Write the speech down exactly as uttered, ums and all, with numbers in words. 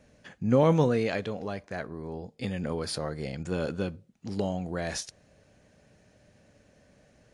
Normally, I don't like that rule in an O S R game. The the long rest.